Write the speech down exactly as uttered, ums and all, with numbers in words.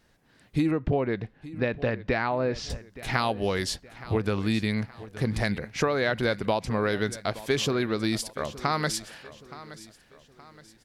He reported that the Dallas Cowboys were the leading contender. Shortly after that, the Baltimore Ravens officially released Earl Thomas.